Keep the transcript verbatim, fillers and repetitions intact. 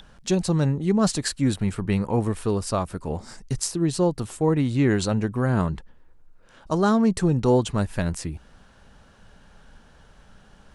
Gentlemen, you must excuse me for being over-philosophical. It's the result of forty years underground. Allow me to indulge my fancy.